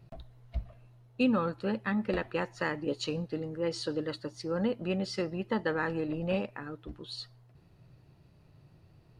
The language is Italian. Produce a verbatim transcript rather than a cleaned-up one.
Inoltre anche la piazza adiacente l'ingresso della stazione viene servita da varie linee autobus.